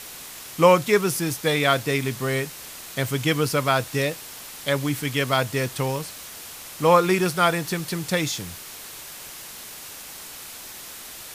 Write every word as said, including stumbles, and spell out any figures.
Lord, give us this day our daily bread, and forgive us of our debt, and we forgive our debtors. Lord, lead us not into temptation,